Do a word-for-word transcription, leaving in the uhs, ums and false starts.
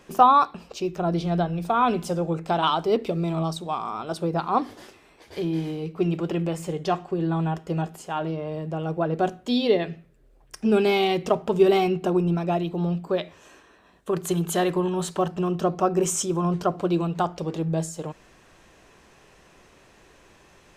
fa, circa una decina d'anni fa, ho iniziato col karate, più o meno la sua, la sua età, e quindi potrebbe essere già quella un'arte marziale dalla quale partire. Non è troppo violenta, quindi magari comunque forse iniziare con uno sport non troppo aggressivo, non troppo di contatto potrebbe essere